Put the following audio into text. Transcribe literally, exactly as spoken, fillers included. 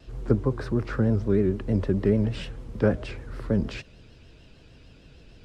The books were translated into Danish, Dutch, French,